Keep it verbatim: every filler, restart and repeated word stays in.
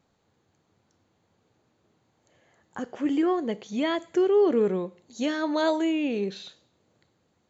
акуленок я туруруру я малыш